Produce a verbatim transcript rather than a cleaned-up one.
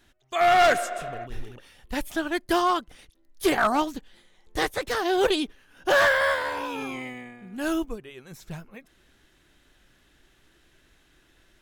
First! That's not a dog, Gerald. That's a coyote. Ah! Nobody in this family